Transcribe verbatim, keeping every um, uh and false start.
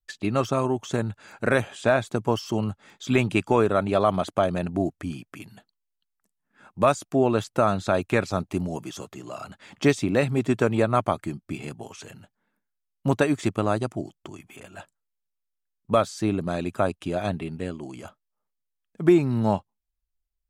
dinosauruksen, röh-säästöpossun, slinkikoiran ja lammaspaimen Bo-Peepin. Buzz puolestaan sai kersanttimuovisotilaan, Jessie lehmitytön ja napakymppihevosen. Mutta yksi pelaaja puuttui vielä. Buzz silmäili kaikkia Andyn leluja. Bingo!